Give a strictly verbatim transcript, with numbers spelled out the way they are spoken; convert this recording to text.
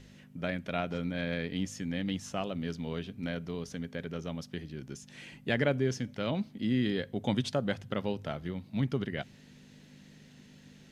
da entrada, né, em cinema, em sala mesmo hoje, né, do Cemitério das Almas Perdidas. E agradeço, então, e o convite está aberto para voltar, viu? Muito obrigado.